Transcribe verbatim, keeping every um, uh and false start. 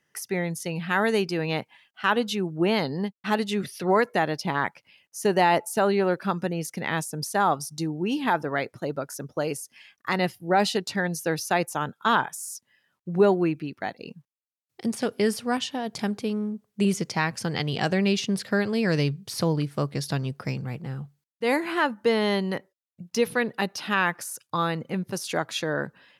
experiencing? How are they doing it? How did you win? How did you thwart that attack so that cellular companies can ask themselves, do we have the right playbooks in place? And if Russia turns their sights on us, will we be ready? And so is Russia attempting these attacks on any other nations currently, or are they solely focused on Ukraine right now? There have been different attacks on infrastructure